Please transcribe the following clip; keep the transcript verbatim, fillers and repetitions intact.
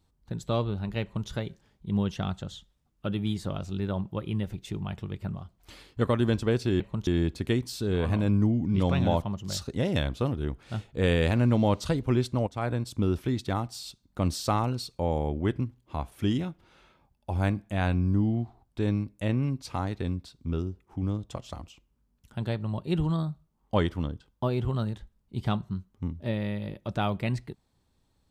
Den stoppede. Han greb kun tre imod Chargers. Og det viser altså lidt om, hvor ineffektiv Michael Vick han var. Jeg kan godt lige vende tilbage til, til, til Gates. Uh, han er nu nummer tre. Ja, ja, sådan er det jo. Ja. Uh, han er nummer tre på listen over tight ends med flest yards. Gonzalez og Witten har flere. Og han er nu den anden tight end med hundrede touchdowns. Han greb nummer hundrede. Og et hundrede og et. Og et hundrede og et i kampen. Hmm. Uh, og der er jo ganske...